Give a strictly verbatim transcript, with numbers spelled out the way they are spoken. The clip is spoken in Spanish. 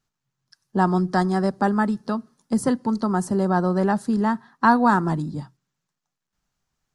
La montaña de Palmarito es el punto más elevado de la fila Agua Amarilla.